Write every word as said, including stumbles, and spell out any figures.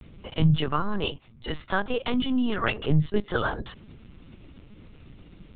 and Giovanni to study engineering in Switzerland.